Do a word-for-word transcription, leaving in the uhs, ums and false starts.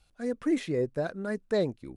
I appreciate that, and I thank you.